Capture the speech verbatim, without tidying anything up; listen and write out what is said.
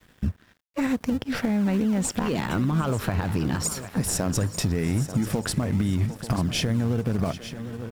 Yeah, thank you for inviting us back. Yeah, mahalo for having us. It sounds like today you folks might be um, sharing a little bit about